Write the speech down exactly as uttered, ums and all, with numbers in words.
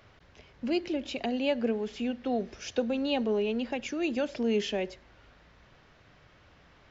выключи аллегрову с youtube чтобы не было я не хочу ее слышать